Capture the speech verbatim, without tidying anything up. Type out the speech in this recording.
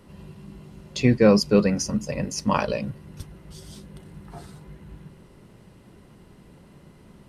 Two girls building something and smiling.